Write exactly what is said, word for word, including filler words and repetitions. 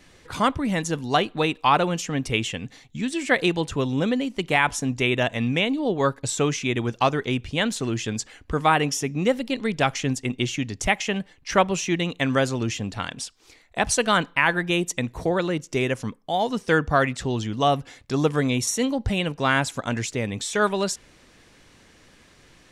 Comprehensive, lightweight auto instrumentation, users are able to eliminate the gaps in data and manual work associated with other A P M solutions, providing significant reductions in issue detection, troubleshooting, and resolution times. Epsagon aggregates and correlates data from all the third-party tools you love, delivering a single pane of glass for understanding serverless,